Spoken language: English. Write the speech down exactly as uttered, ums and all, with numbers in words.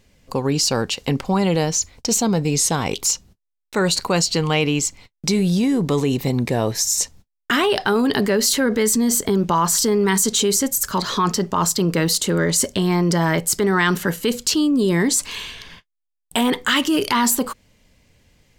research and pointed us to some of these sites. First question, ladies, do you believe in ghosts? I own a ghost tour business in Boston, Massachusetts. It's called Haunted Boston Ghost Tours, and uh, it's been around for fifteen years. And I get asked the